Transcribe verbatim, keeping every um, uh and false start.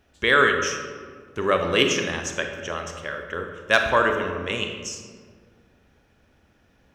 disparage the revelation aspect of John's character, that part of him remains.